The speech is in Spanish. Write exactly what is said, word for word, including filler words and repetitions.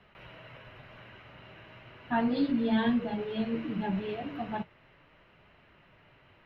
Ali, Jean, Daniel y Gabriel comparten